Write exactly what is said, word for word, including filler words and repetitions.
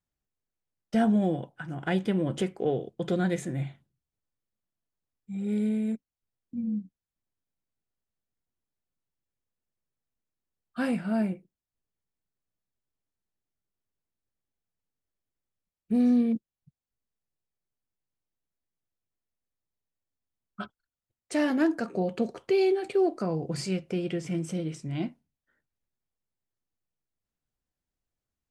じゃあもう、あの、相手も結構大人ですね。ええ、うん。はいはい。うん。あ、じゃあなんかこう、特定の教科を教えている先生ですね。